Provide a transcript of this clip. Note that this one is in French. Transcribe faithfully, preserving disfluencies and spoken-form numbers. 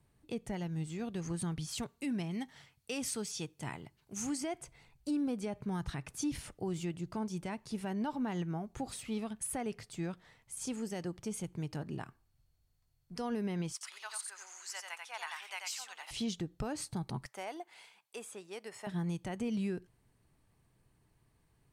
est à la mesure de vos ambitions humaines et sociétales. Vous êtes immédiatement attractif aux yeux du candidat qui va normalement poursuivre sa lecture si vous adoptez cette méthode-là. Dans le même esprit, lorsque vous vous attaquez à la rédaction de la fiche de poste en tant que telle, essayez de faire un état des lieux.